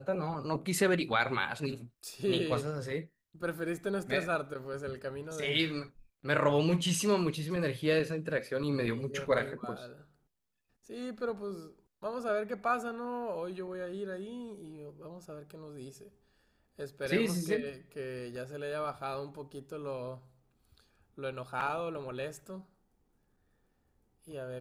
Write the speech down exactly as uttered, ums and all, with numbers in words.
no, no quise averiguar más ni, ni Sí, cosas así. preferiste no Me- estresarte, pues, el camino de... sí, me, me robó muchísima, muchísima energía esa interacción y me dio Sí, mucho yo fue coraje, pues. igual. Sí, pero pues vamos a ver qué pasa, ¿no? Hoy yo voy a ir ahí y vamos a ver qué nos dice. Sí, Esperemos sí, sí. que, que ya se le haya bajado un poquito lo, lo enojado, lo molesto y a ver